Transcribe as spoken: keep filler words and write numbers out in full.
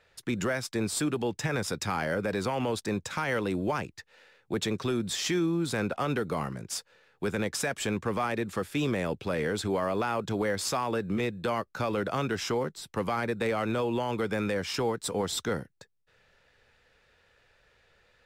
Be dressed in suitable tennis attire that is almost entirely white, which includes shoes and undergarments, with an exception provided for female players who are allowed to wear solid mid-dark colored undershorts, provided they are no longer than their shorts or skirt.